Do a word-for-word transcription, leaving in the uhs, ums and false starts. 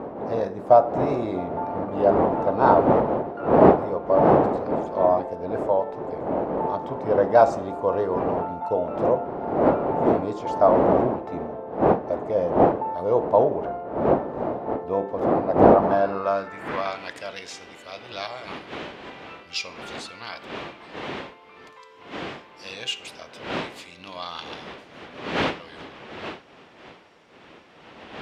e difatti mi allontanavo. Io poi ho anche delle foto che a tutti i ragazzi gli correvano incontro, io invece stavo per ultimo perché avevo paura. Dopo una caramella di qua, una carezza di qua di là, mi sono affezionato e sono stato lì fino a